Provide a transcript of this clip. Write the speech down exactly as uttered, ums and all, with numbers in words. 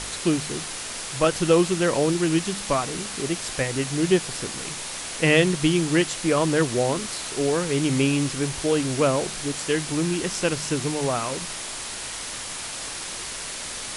exclusive, but to those of their own religious body it expanded munificently, and being rich beyond their wants, or any means of employing wealth which their gloomy asceticism allowed,